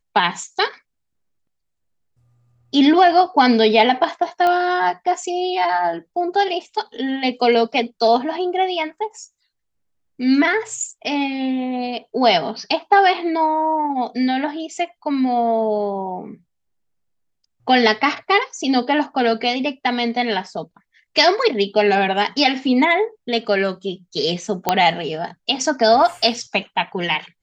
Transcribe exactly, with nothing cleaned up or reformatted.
pasta. Y luego, cuando ya la pasta estaba casi al punto listo, le coloqué todos los ingredientes más eh, huevos. Esta vez no, no los hice como con la cáscara, sino que los coloqué directamente en la sopa. Quedó muy rico, la verdad. Y al final le coloqué queso por arriba. Eso quedó espectacular.